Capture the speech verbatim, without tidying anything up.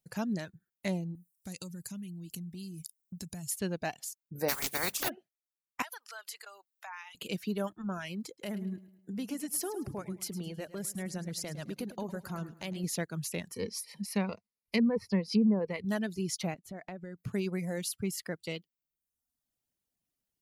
overcome them. And by overcoming, we can be the best of the best. Very, very true. I would love to go back, if you don't mind, and because it's so important to me that listeners understand that we can overcome any circumstances. So, and listeners, you know that none of these chats are ever pre-rehearsed, pre-scripted.